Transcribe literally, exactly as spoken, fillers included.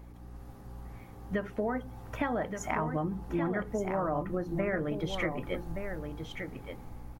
The fourth Telex the fourth album, Telex Wonderful album, World, was barely Wonderful distributed. World was barely distributed.